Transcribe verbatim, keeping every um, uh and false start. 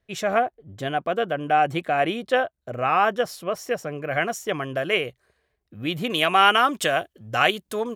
इशः जनपददण्डाधिकारी च राजस्वस्य सङ्ग्रहणस्य मण्डले विधिनियमानां च दायित्वं